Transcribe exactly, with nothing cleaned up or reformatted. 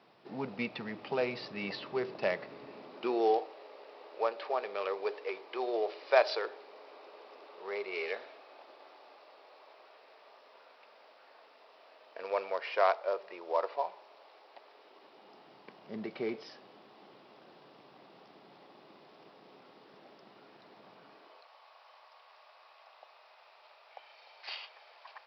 would be to replace the Swiftech dual one twenty millimeter with a dual Fesser radiator. And one more shot of the waterfall. Indicates